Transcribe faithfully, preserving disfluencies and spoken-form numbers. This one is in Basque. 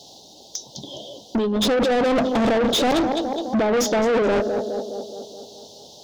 Dinosaurioaren arrautsa babes dago oraindik.